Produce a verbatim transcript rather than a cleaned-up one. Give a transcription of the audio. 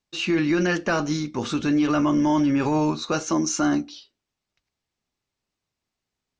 Monsieur Lionel Tardy, pour soutenir l'amendement numéro soixante-cinq.